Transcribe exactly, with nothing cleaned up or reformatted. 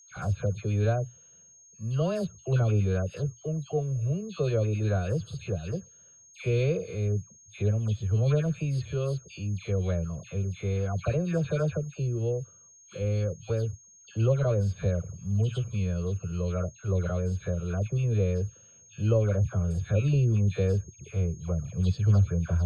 asertividad no es una habilidad, es un conjunto de habilidades sociales que eh, tienen muchísimos beneficios y que, bueno, el que aprende a ser asertivo, eh, pues logra vencer muchos miedos, logra, logra vencer la timidez, logra establecer límites, eh, bueno, muchísimas ventajas.